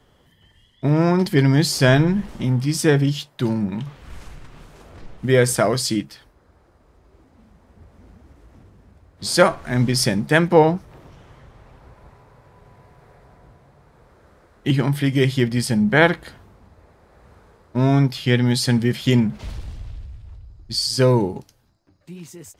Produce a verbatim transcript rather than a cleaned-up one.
Und wir müssen in diese Richtung, wie es aussieht. So, ein bisschen Tempo. Ich umfliege hier diesen Berg. Und hier müssen wir hin. So. Dies ist